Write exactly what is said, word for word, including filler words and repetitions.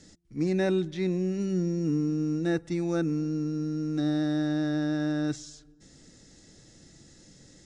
من الجنة والناس.